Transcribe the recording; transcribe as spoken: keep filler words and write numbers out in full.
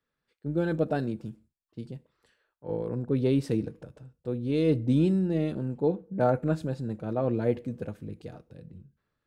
क्योंकि उन्हें पता नहीं थी, ठीक है, और उनको यही सही लगता था। तो ये दीन ने उनको डार्कनेस में से निकाला और लाइट की तरफ लेके आता है दीन।